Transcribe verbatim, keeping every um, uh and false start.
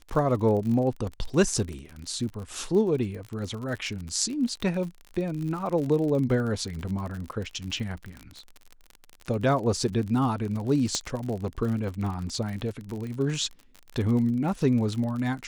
prodigal multiplicity and superfluity of resurrection seems to have been not a little embarrassing to modern Christian champions, though doubtless it did not in the least trouble the primitive non-scientific believers, to whom nothing was more natural